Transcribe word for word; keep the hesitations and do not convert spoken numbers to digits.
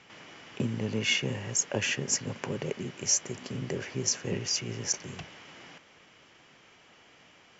Indonesia has assured Singapore that it is taking the haze very seriously.